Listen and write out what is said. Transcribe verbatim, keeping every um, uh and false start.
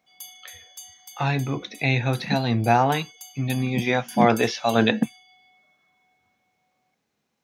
I booked a hotel in Bali, Indonesia for this holiday.